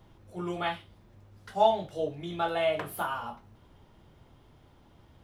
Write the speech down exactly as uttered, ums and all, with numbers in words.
คุณรู้ไหมห้องผมมีแมลงสาบ